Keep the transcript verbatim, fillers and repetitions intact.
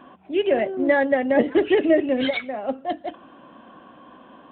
You do it. No, no, no, no, no, no, no, no.